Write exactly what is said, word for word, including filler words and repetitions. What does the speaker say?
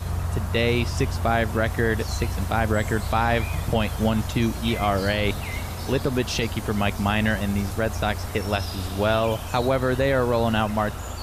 today. six five record, six and five record, five point one two E R A. Little bit shaky for Mike Minor, and these Red Sox hit left as well. However, they are rolling out Mark